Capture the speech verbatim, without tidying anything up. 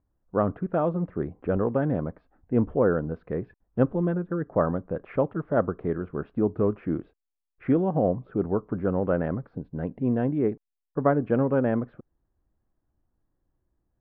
Around two thousand three, General Dynamics, the employer in this case, implemented a requirement that shelter fabricators wear steel-toed shoes. Sheila Holmes, who had worked for General Dynamics since nineteen ninety-eight, provided General Dynamics with